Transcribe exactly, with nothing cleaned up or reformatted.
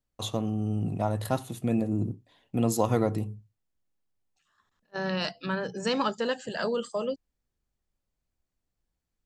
عشان يعني تخفف من ال... من الظاهرة دي. آه، ما أنا زي ما قلت لك في الاول خالص،